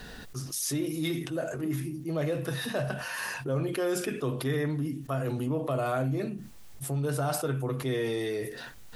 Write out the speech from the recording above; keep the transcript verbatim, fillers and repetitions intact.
Sí, y la- y- imagínate, la única vez que toqué en, vi- pa- en vivo para alguien fue un desastre porque